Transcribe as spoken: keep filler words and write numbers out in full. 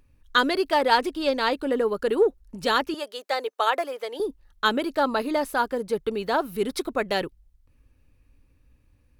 America రాజకీయ నాయకులలో ఒకరు జాతీయ గీతాన్ని పాడలేదని అమెరికా మహిళా సాకర్ జట్టు మీద విరుచుకుపడ్డారు.